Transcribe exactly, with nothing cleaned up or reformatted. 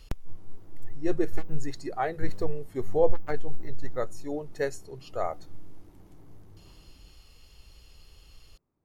Hier befinden sich die Einrichtungen für Vorbereitung, Integration, Test und Start.